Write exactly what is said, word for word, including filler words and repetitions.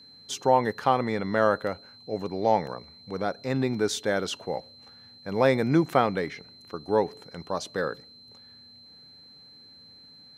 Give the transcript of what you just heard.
strong economy in America over the long run without ending this status quo and laying a new foundation for growth and prosperity.